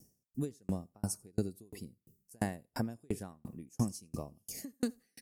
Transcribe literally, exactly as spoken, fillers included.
为什么巴斯奎特的作品在拍卖会上屡创新高呢？